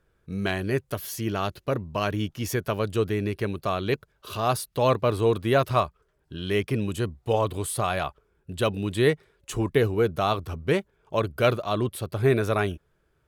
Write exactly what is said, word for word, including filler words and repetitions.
میں نے تفصیلات پر باریکی سے توجہ دینے کے متعلق خاص طور پر زور دیا تھا، لیکن مجھے بہت غصہ آیا جب مجھے چھوٹے ہوئے داغ دھبے اور گرد آلود سطحیں نظر آئیں۔